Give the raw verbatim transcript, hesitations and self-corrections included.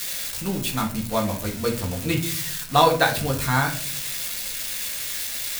นู่นชนะปีปอนบอกไปไปขมกนี่โดยแต่ชมวท้า